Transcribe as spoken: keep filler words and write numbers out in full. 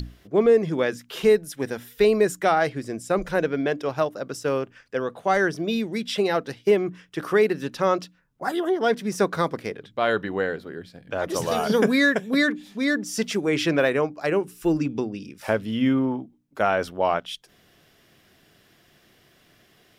woman who has kids with a famous guy who's in some kind of a mental health episode that requires me reaching out to him to create a detente. Why do you want your life to be so complicated? Buyer beware is what you're saying. That's just, a lot. It's a weird, weird, weird situation that I don't, I don't fully believe. Have you guys watched